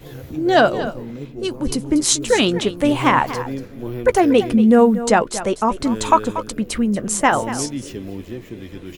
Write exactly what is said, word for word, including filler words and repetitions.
No, it would have been strange if they had, but I make no doubt they often talk of it between themselves.